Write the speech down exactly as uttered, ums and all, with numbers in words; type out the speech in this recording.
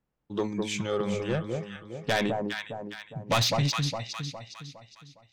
olduğumu düşünüyorum diye. Yani başka hiçbir